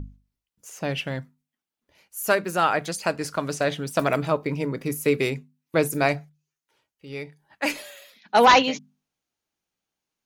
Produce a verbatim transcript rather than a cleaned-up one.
So true. So bizarre. I just had this conversation with someone. I'm helping him with his C V resume for you. Oh, I used